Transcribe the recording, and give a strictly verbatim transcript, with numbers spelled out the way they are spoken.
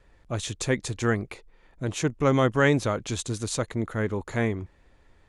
I should take to drink, and should blow my brains out just as the second cradle came.